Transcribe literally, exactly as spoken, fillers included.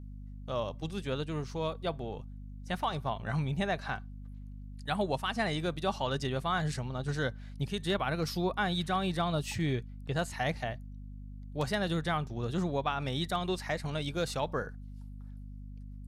呃，不自觉的就是说，要不先放一放，然后明天再看。然后我发现了一个比较好的解决方案是什么呢？就是你可以直接把这个书按一章一章的去给它裁开。我现在就是这样读的，就是我把每一章都裁成了一个小本儿，